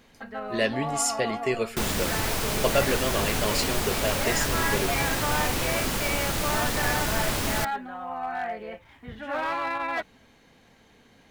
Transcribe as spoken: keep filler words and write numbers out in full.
La municipalité refuse l'offre, probablement dans l'intention de faire descendre le prix.